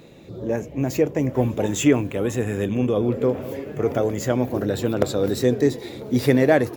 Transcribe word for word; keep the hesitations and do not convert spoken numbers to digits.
La, una cierta incomprensión que a veces desde el mundo adulto protagonizamos con relación a los adolescentes y generar